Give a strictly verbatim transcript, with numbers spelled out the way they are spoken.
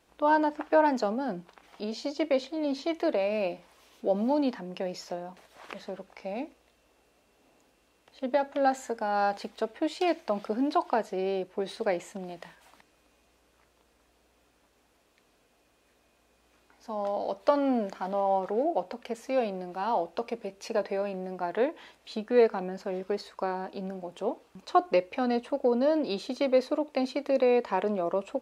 또 하나 특별한 점은 이 시집에 실린 시들에 원문이 담겨 있어요. 그래서 이렇게 실비아 플라스가 직접 표시했던 그 흔적까지 볼 수가 있습니다. 그래서 어떤 단어로 어떻게 쓰여 있는가, 어떻게 배치가 되어 있는가를 비교해 가면서 읽을 수가 있는 거죠. 첫 네 편의 초고는 이 시집에 수록된 시들의 다른 여러 초